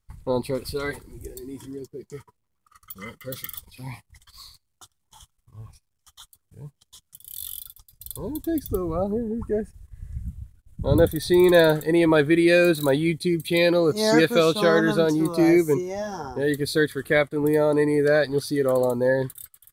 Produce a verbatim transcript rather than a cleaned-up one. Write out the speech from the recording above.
I'll try to, sorry, let me get underneath you real quick here. Alright, perfect. Sorry. Okay. Well, it takes a little while here, these guys. I don't know if you've seen uh, any of my videos, my YouTube channel. It's yeah, C F L Charters on YouTube. Us, and yeah. yeah, you can search for Captain Leon, any of that, and you'll see it all on there.